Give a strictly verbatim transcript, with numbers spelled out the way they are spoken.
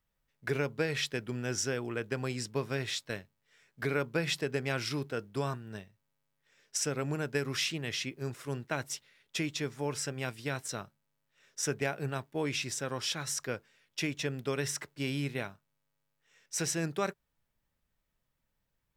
Grăbește, Dumnezeule, de mă izbăvește, grăbește de mi-ajută, Doamne, să rămână de rușine și înfruntați cei ce vor să-mi ia viața, să dea înapoi și să roșească cei ce-mi doresc pieirea, să se întoarcă